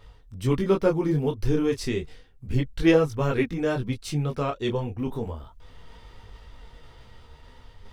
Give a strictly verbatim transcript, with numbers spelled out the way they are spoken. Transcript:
জটিলতাগুলির মধ্যে রয়েছে ভিট্রিয়াস বা রেটিনার বিচ্ছিন্নতা এবং গ্লুকোমা।